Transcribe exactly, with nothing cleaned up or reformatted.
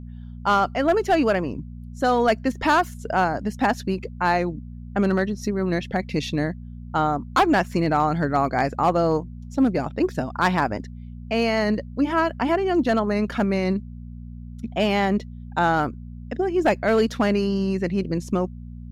Uh, and let me tell you what I mean. So like this past, uh, this past week, I, I'm an emergency room nurse practitioner. Um, I've not seen it all and heard it all, guys, although some of y'all think so. I haven't. And we had, I had a young gentleman come in, and um, I feel like he's like early twenties, and he'd been smoking